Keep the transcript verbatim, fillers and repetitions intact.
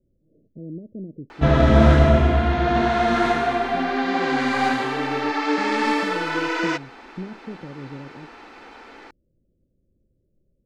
Ale matematicky...